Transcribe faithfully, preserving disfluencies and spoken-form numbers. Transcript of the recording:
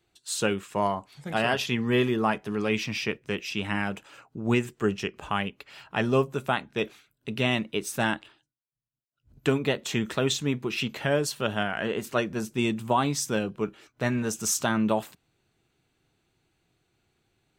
so far. I, think I so. actually really liked the relationship that she had with Bridget Pike. I love the fact that, again, it's that don't get too close to me, but she cares for her. It's like there's the advice there, but then there's the standoff.